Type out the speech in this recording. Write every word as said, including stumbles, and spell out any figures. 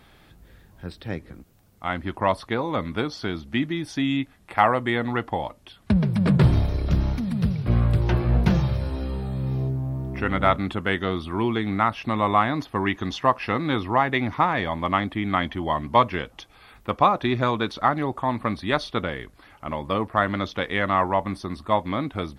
has taken. I'm Hugh Crossgill, and this is B B C Caribbean Report. Trinidad and Tobago's ruling National Alliance for Reconstruction is riding high on the nineteen ninety-one budget. The party held its annual conference yesterday, and although Prime Minister Ian R. Robinson's government has